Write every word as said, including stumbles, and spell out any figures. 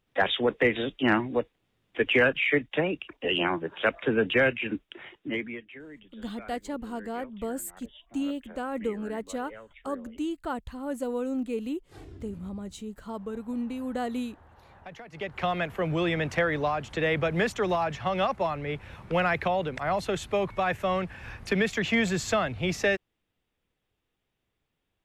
that's what they, you know, what the judge should take. You know, it's up to the judge and maybe a jury to decide. घाटाच्या भागात बस कित्येकदा डोंगराच्या अगदी काठाजवळून गेली तेव्हा माझी घाबरगुंडी उडाली. I tried to get comment from William and Terry Lodge today, but Mister Lodge hung up on me when I called him. I also spoke by phone to Mister Hughes' son. He said